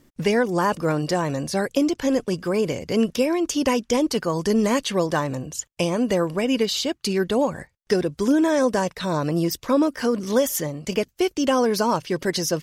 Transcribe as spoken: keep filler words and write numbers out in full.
Their lab-grown diamonds are independently graded and guaranteed identical to natural diamonds, and they're ready to ship to your door. Go to Blue Nile dot com and use promo code LISTEN to get fifty dollars off your purchase of